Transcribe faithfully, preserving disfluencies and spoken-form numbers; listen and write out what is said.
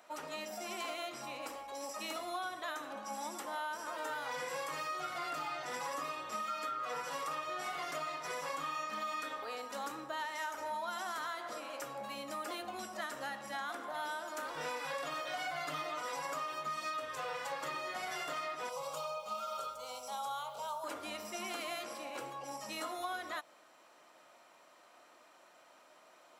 Ujifiche ukiona mpunga, wendo mbaya huachi vinuni kutangatanga. Tena wala ujifiche ukiona